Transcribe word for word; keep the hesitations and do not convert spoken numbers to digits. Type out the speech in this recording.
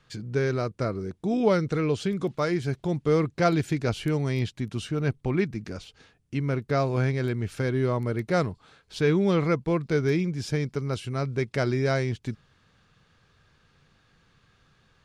de la tarde. Cuba entre los cinco países con peor calificación en instituciones políticas y mercados en el hemisferio americano, según el reporte de Índice Internacional de Calidad Institucional.